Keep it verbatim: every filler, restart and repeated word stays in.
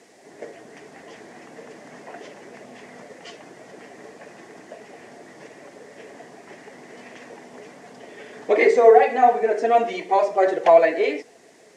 Okay, so right now we're going to turn on the power supply to the power line eight.